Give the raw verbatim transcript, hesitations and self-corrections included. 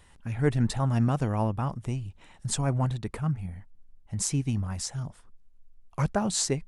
I heard him tell my mother all about thee, and so I wanted to come here, and see thee myself. Art thou sick?